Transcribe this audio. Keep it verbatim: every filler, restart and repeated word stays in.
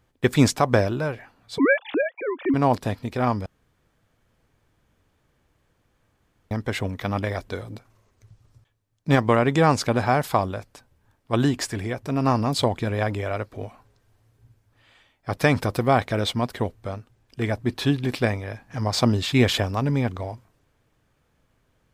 Det finns tabeller som kriminaltekniker använder. En person kan ha legat död. När jag började granska det här fallet var likstillheten en annan sak jag reagerade på. Jag tänkte att det verkade som att kroppen legat betydligt längre än vad Samirs erkännande medgav.